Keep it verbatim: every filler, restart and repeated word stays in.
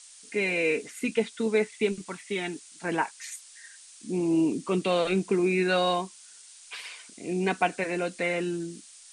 que sí que estuve cien por ciento relax, con todo incluido. En una parte del hotel